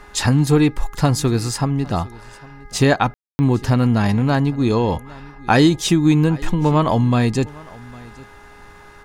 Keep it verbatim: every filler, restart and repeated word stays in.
잔소리 폭탄 속에서 삽니다. 제 앞 못하는 나이는 아니고요. 아이 키우고 있는 평범한 엄마이자